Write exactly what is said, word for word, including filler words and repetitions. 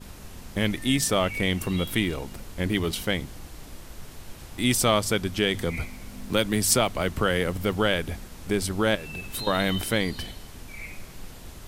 And Esau came from the field, and he was faint. Esau said to Jacob, Let me sup, I pray, of the red, this red, for I am faint.